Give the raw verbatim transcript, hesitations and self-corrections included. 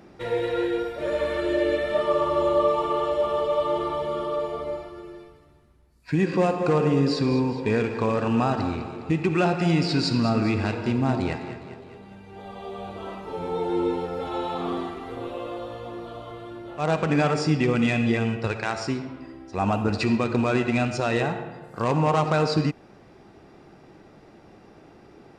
Vivat Cor Jesu per Cor Maria. Hiduplah hati Yesus melalui hati Maria. Para pendengar Sidonian yang terkasih, selamat berjumpa kembali dengan saya, Romo Rafael Sudi.